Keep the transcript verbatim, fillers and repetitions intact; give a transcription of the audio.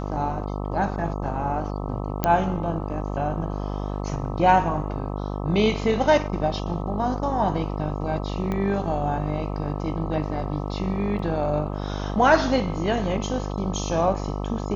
ça, tu dois faire ça, sinon t'es pas une bonne personne. Ça me gave un peu. Mais c'est vrai que t'es vachement convaincant avec ta voiture, avec tes nouvelles habitudes. Moi, je vais te dire, il y a une chose qui me choque, c'est tous ces